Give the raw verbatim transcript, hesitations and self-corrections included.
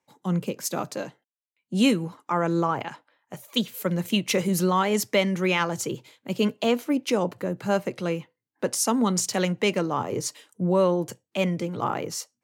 on Kickstarter. You are a liar, a thief from the future whose lies bend reality, making every job go perfectly. But someone's telling bigger lies, world-ending lies.